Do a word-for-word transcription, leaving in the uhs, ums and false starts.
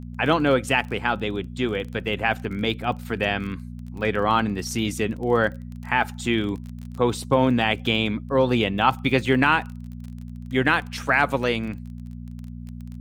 I don't know exactly how they would do it, but they'd have to make up for them later on in the season or have to postpone that game early enough because you're not you're not traveling